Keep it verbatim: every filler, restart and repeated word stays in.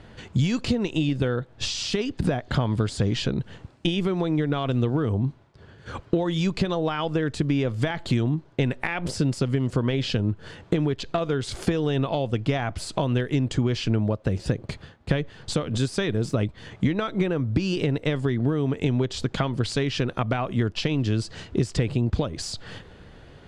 You can either shape that conversation even when you're not in the room, or you can allow there to be a vacuum, an absence of information in which others fill in all the gaps on their intuition and what they think. Okay, so just say it is like, you're not going to be in every room in which the conversation about your changes is taking place.